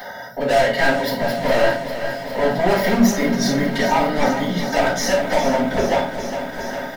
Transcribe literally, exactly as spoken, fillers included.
Och där kan jag också bara spara. Och då finns det inte så mycket annan yta att sätta honom på.